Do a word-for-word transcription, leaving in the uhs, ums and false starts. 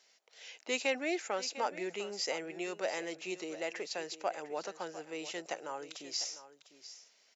They can range from smart buildings and renewable energy to electric transport and water conservation technologies.